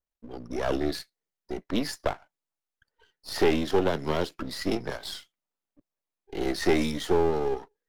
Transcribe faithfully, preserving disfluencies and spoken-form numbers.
mundiales de pista. Se hizo las nuevas piscinas, eh, se hizo